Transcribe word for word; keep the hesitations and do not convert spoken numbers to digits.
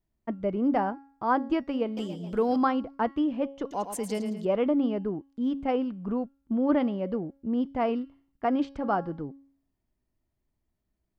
ಆದ್ದರಿಂದ ಆದ್ಯತೆಯಲ್ಲಿ ಬ್ರೋಮೈಡ್ ಅತಿ ಹೆಚ್ಚು ಆಕ್ಸಿಜನ್, ಎರಡನೆಯದು ಈಥೈಲ್ ಗ್ರೂಪ್, ಮೂರನೆಯದು ಮೀಥೈಲ್ ಕನಿಷ್ಠವಾದುದು.